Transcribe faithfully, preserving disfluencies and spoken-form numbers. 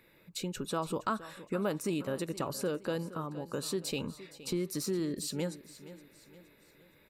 清楚知道说啊，原本自己的这个角色跟啊、呃、某个事情其实只是什么样